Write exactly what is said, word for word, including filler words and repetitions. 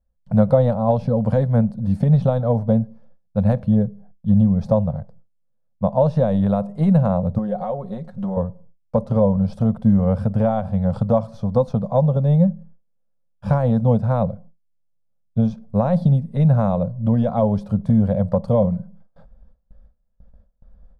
En dan kan je, als je op een gegeven moment die finishlijn over bent, dan heb je je nieuwe standaard. Maar als jij je laat inhalen door je oude ik, door patronen, structuren, gedragingen, gedachten of dat soort andere dingen, ga je het nooit halen. Dus laat je niet inhalen door je oude structuren en patronen.